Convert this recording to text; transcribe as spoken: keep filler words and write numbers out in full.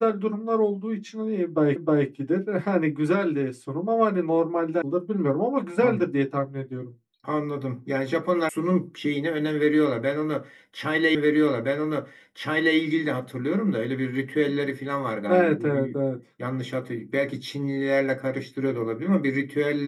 özel durumlar olduğu için hani belki belkidir. Hani güzeldi sunum ama hani normalde olur bilmiyorum ama güzeldir Anladım. diye tahmin ediyorum. Anladım. Yani Japonlar sunum şeyine önem veriyorlar. Ben onu çayla veriyorlar. Ben onu çayla ilgili de hatırlıyorum da öyle bir ritüelleri falan var galiba. Evet evet evet. Yanlış hatırlıyorum. Belki Çinlilerle karıştırıyor da olabilir ama bir ritüel